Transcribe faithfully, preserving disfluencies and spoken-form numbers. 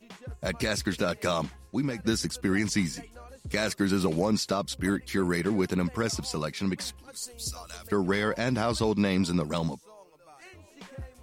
At Caskers dot com, we make this experience easy. Caskers is a one-stop spirit curator with an impressive selection of exclusive, sought-after, rare, and household names in the realm of